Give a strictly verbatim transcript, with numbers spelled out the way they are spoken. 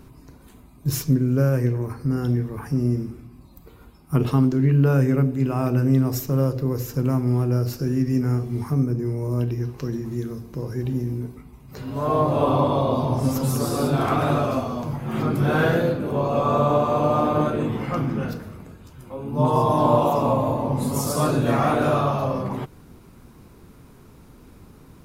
Bismillahirrahmanirrahim. Elhamdülillahi Rabbil alemin. Esselatu vesselamu ala seyyidina Muhammedin ve alihi tayyibin ve tahirin. Allahümme salli ala Muhammed ve ali Muhammed. Allahümme salli ala